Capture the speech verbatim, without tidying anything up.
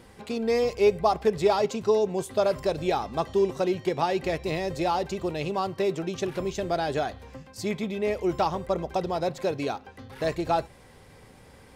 ने एक बार फिर जेआईटी को मुस्तरद कर दिया। मकतूल खलील के भाई कहते हैं जेआईटी को नहीं मानते, जुडिशियल कमीशन बनाया जाए। सीटीडी ने उल्टा हम पर मुकदमा दर्ज कर दिया। तहकीकात